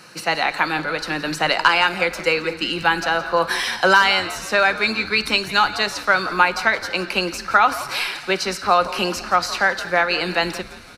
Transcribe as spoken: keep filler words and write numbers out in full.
said it, I can't remember which one of them said it. I am here today with the Evangelical Alliance. So I bring you greetings not just from my church in King's Cross, which is called King's Cross Church, very inventive